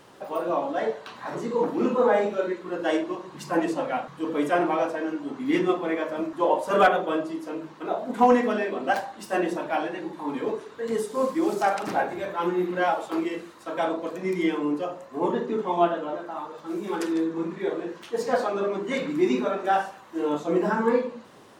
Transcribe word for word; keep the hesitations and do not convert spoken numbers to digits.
वर्गहरूलाई राज्यको मूल प्रवाही गर्ने कुरा दायित्व स्थानीय सरकार जो पहिचान भएका छैनन्, जो विभेदमा परेका छन्, जो अवसरबाट वञ्चित छन् भनेर उठाउने कसले भन्दा स्थानीय सरकारले नै उठाउने हो। र यसको व्यवस्थापन राज्यका कानुनी कुरा अब सङ्घीय सरकारको प्रतिनिधि यहाँ हुनुहुन्छ, उहाँले त्यो ठाउँबाट गर्दा त सङ्घीय माननीय मन्त्रीहरूले त्यसका सन्दर्भमा जे विभेदीकरणका संविधानमै